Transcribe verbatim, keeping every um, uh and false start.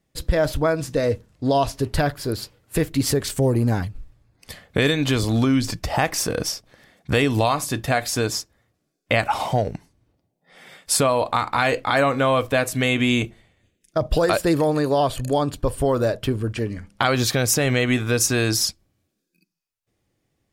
this past Wednesday lost to Texas fifty-six forty-nine. They didn't just lose to Texas. They lost to Texas at home. So I, I, I don't know if that's maybe a place uh, they've only lost once before that to Virginia. I was just going to say maybe this is